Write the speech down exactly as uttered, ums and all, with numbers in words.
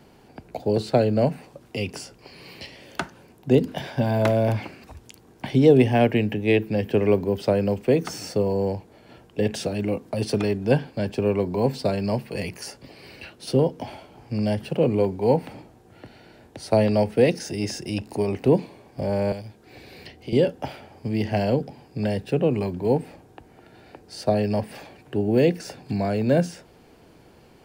cosine of x. Then uh, here we have to integrate natural log of sine of x. So let's isolate the natural log of sine of x. So natural log of sine of x is equal to, uh, here we have natural log of sine of two x minus